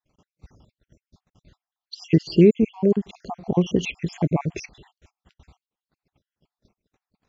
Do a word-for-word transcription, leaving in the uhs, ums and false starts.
Все серии мультика «Кошечки-собачки».